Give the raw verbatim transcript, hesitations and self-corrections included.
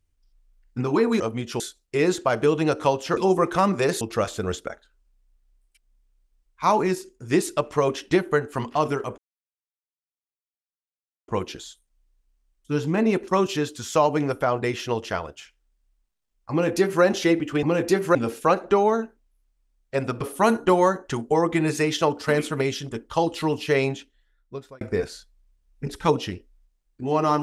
And the way we have mutual is by building a culture to overcome this trust and respect. How is this approach different from other approaches? So there's many approaches to solving the foundational challenge. I'm going to differentiate between, I'm going to differentiate the front door and the front door to organizational transformation to cultural change looks like this. It's coaching. One-on-one.